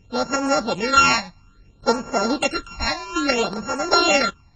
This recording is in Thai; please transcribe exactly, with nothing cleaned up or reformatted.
เราทำเราเห็นเลยผมขอที่จะทุกครั้งเดียวมันทำไม่ได้